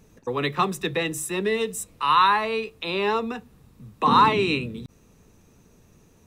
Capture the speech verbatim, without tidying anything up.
When it comes to Ben Simmons, I am buying.